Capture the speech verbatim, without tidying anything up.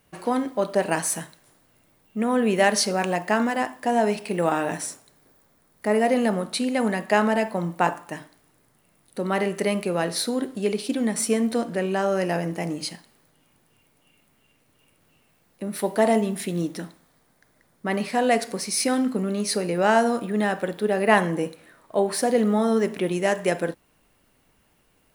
balcón o terraza. No olvidar llevar la cámara cada vez que lo hagas. Cargar en la mochila una cámara compacta. Tomar el tren que va al sur y elegir un asiento del lado de la ventanilla. Enfocar al infinito. Manejar la exposición con un I S O elevado y una apertura grande o usar el modo de prioridad de apertura.